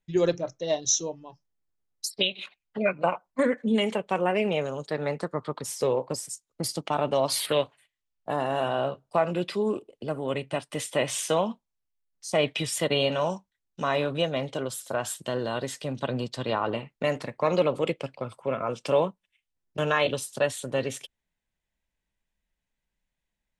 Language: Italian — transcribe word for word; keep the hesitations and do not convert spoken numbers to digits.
migliore per te, insomma. Sì, guarda, mentre parlavi mi è venuto in mente proprio questo, questo- questo paradosso. Eh, quando tu lavori per te stesso, sei più sereno, ma hai ovviamente lo stress del rischio imprenditoriale, mentre quando lavori per qualcun altro non hai lo stress del rischio